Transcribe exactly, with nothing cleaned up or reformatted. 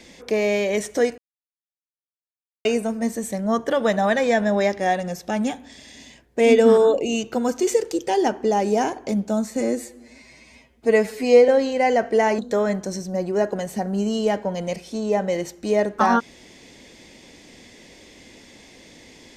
que estoy país, dos meses en otro. Bueno, ahora ya me voy a quedar en España, pero Ujú. y como estoy cerquita a la playa, entonces prefiero ir a la playa y todo, entonces me ayuda a comenzar mi día con energía, me despierta. Ah,